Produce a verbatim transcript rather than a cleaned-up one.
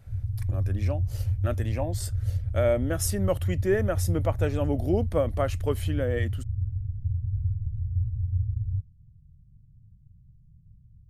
L'intelligent, l'intelligence. Euh, merci de me retweeter, merci de me partager dans vos groupes, page profil et tout ça.